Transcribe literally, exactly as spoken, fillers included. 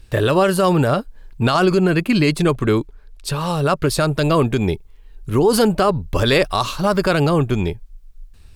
తెల్లవారుజామున నాలుగున్నరకి లేచినప్పుడు చాలా ప్రశాంతంగా ఉంటుంది, రోజంతా భలే ఆహ్లాదకరంగా ఉంటుంది.